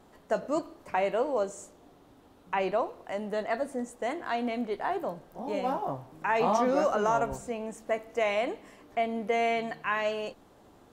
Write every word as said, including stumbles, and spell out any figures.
The book title was Idol, and then ever since then I named it Idol. Oh yeah. Wow! I oh, drew a lot of things back then, and then I